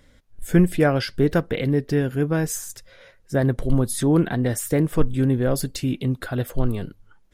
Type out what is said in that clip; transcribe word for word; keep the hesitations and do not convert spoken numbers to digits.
Fünf Jahre später beendete Rivest seine Promotion an der Stanford University in Kalifornien.